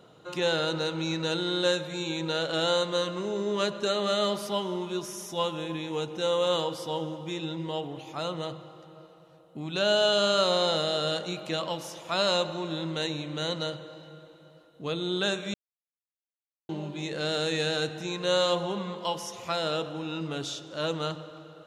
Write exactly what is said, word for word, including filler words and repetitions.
كان من الذين آمنوا وتواصوا بالصبر وتواصوا بالمرحمة أولئك أصحاب الميمنة والذين بآياتنا هم أصحاب المشأمة